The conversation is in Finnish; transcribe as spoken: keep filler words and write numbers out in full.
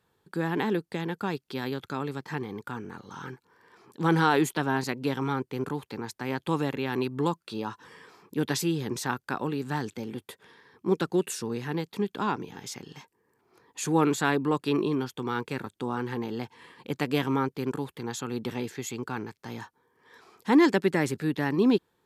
Kyllähän älykkäänä kaikkia, jotka olivat hänen kannallaan. Vanhaa ystäväänsä Germantin ruhtinasta ja toveriani Blockia, jota siihen saakka oli vältellyt, mutta kutsui hänet nyt aamiaiselle. Swan sai Blockin innostumaan kerrottuaan hänelle, että Germantin ruhtinas oli Dreyfusin kannattaja. Häneltä pitäisi pyytää nimi